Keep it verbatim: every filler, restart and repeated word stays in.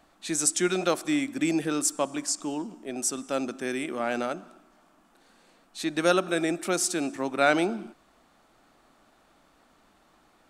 She's a student of the Green Hills Public School in Sultan Bathery, Wayanad. She developed an interest in programming